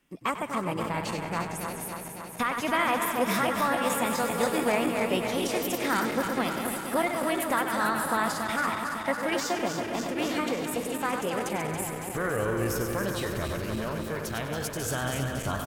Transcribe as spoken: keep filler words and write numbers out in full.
Ethical manufacturing practices. Pack your bags with high-quality essentials you'll be wearing for vacations to come with Quince. Go to quince.com slash pack for free shipping and three hundred sixty-five day returns. Burrow is a furniture company known for timeless design and thoughtful